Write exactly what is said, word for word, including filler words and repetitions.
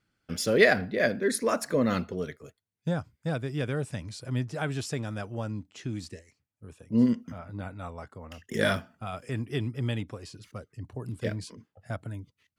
So yeah, yeah, there's lots going on politically. Yeah, yeah, th- yeah. There are things. I mean, I was just saying on that one Tuesday, there were things. Mm. Uh, not not a lot going on. Yeah, uh, in in in many places, but important things yeah. happening.